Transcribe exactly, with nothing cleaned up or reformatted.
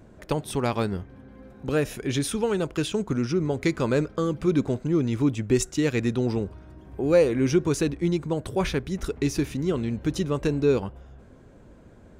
sur la run. Bref, j'ai souvent eu l'impression que le jeu manquait quand même un peu de contenu au niveau du bestiaire et des donjons. Ouais, le jeu possède uniquement trois chapitres et se finit en une petite vingtaine d'heures.